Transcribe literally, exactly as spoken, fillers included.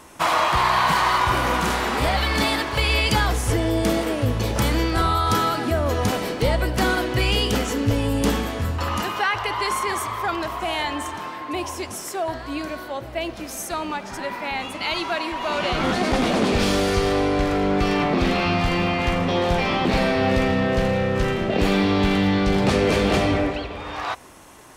Makes it so beautiful. Thank you so much to the fans and anybody who voted.